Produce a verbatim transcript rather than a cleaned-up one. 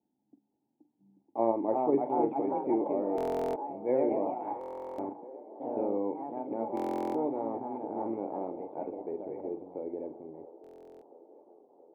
Um, our choices for twenty twenty-two are very rough. So now if we scroll down, and I'm gonna um, add a space right here just so I get everything nice.